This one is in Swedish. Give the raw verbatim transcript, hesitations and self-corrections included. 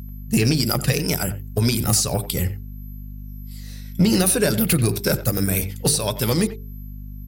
Det är mina pengar och mina saker. Mina föräldrar tog upp detta med mig och sa att det var mycket